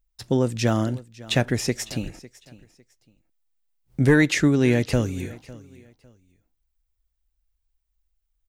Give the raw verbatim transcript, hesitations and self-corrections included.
Gospel of John, chapter sixteen. Very truly I tell you,